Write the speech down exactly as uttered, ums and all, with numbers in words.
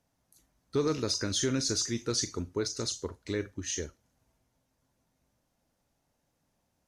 Todas las canciones escritas y compuestas por Claire Boucher.